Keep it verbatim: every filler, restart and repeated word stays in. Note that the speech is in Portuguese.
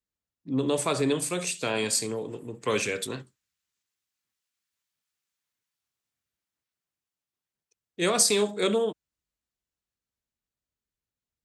Não, não fazer nenhum Frankenstein, assim, no, no, no projeto, né? Eu, assim, eu, eu não.